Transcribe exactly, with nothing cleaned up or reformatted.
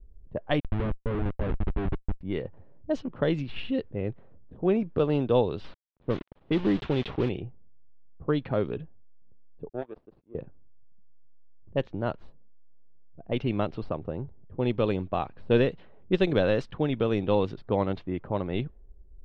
to eighty-one billion dollars this year. That's some crazy shit, man. twenty billion dollars from February twenty twenty, pre-COVID, to August this year. That's nuts. eighteen months or something, twenty billion bucks. So that, you think about that, that's twenty billion dollars that's gone into the economy